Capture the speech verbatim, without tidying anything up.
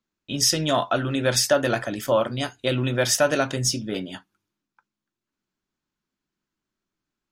Insegnò all'Università della California e all'Università della Pennsylvania.